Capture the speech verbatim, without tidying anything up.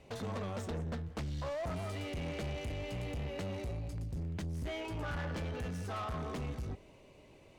So now say, oh sing, sing my little song with me.